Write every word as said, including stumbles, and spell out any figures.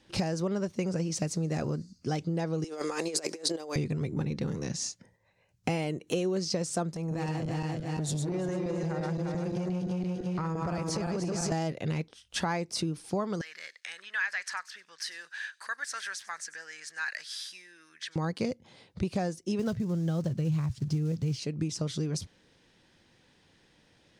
Because one of the things that he said to me that would like never leave my mind, he was like, there's no way you're going to make money doing this. And it was just something that, that, that was really, really hard on the beginning. Um, but I took what he said and I tried to formulate it. And, you know, as I talk to people too, corporate social responsibility is not a huge market because even though people know that they have to do it, they should be socially responsible.